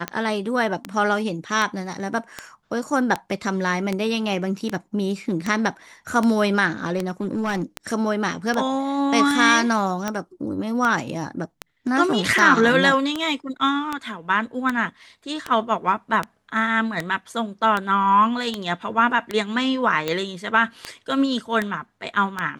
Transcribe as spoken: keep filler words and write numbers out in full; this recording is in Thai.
อะไรด้วยแบบพอเราเห็นภาพนั้นนะแล้วแบบโอ้ยคนแบบไปทำร้ายมันได้ยังไงบางทีแบบมีถึงขั้นแบบขโมยหมาเลยนะคุณอ้วนขโมยหมาเพื่อแบโอ้บไปยฆ่าน้องอะแบบอุ้ยไม่ไหวอะแบบน่าก็สงสามีข่าวเรร็ะวๆนี่ไงคุณอ้อแถวบ้านอ้วนอ่ะที่เขาบอกว่าแบบอ่าเหมือนแบบส่งต่อน้องอะไรอย่างเงี้ยเพราะว่าแบบเลี้ยงไม่ไหวอะไรอย่างเงี้ยใช่ป่ะก็มีคนแบบไปเอาหมา